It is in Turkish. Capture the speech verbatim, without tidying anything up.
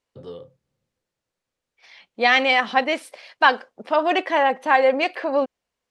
Yani Hades bak favori karakterlerim ya Kıvıl